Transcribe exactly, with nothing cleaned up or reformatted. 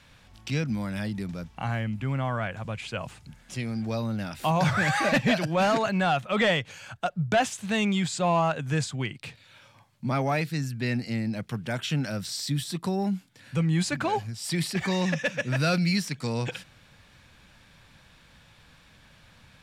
Good morning. How you doing, bud? I'm doing all right. How about yourself? Doing well enough. All right. Well enough. Okay. Uh, best thing you saw this week? My wife has been in a production of Seussical. The musical? Seussical, the musical.